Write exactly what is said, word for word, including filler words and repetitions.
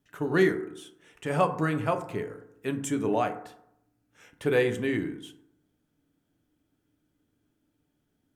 careers to help bring healthcare into the light. Today's news.